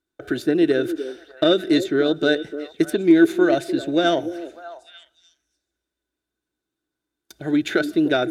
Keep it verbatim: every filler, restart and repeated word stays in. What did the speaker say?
representative of Israel, but it's a mirror for us as well. Are we trusting God